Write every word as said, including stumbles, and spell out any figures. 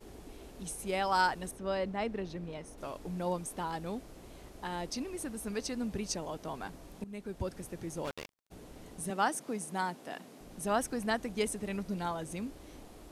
i sjela na svoje najdraže mjesto u novom stanu. Čini mi se da sam već jednom pričala o tome u nekoj podcast epizodi. Za vas koji znate, za vas koji znate gdje se trenutno nalazim,